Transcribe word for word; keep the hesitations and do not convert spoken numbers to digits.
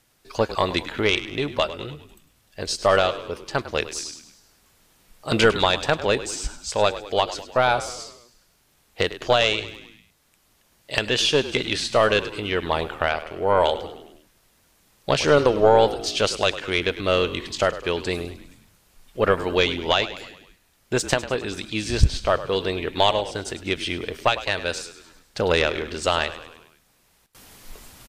click on the Create New button and start out with Templates. Under My Templates, select Blocks of Grass, hit play, and this should get you started in your Minecraft world. Once you're in the world, it's just like creative mode. You can start building whatever way you like. This template is the easiest to start building your model since it gives you a flat canvas to lay out your design.